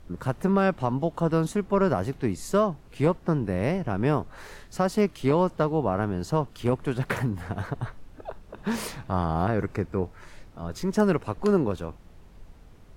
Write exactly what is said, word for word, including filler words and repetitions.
같은 말 반복하던 술버릇 아직도 있어? 귀엽던데? 라며 사실 귀여웠다고 말하면서 기억 조작한다. 아, 이렇게 또 어, 칭찬으로 바꾸는 거죠.